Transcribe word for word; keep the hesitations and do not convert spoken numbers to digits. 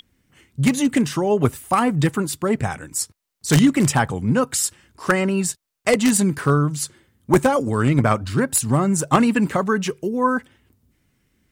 gives you control with five different spray patterns, so you can tackle nooks, crannies, edges, and curves without worrying about drips, runs, uneven coverage, or